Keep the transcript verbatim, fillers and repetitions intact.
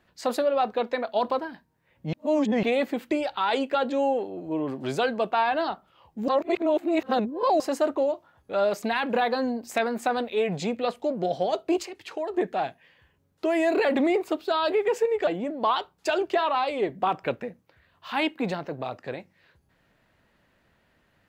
सबसे पहले बात करते हैं, और पता है के फिफ्टी आई का जो रिजल्ट बताया ना, वो प्रोसेसर को स्नैपड्रैगन सेवन सेवन एट जी प्लस को बहुत पीछे छोड़ देता है। तो ये रेडमी सबसे आगे कैसे निकला, ये बात चल क्या रहा है, ये बात करते हैं। हाइप की जहां तक बात करें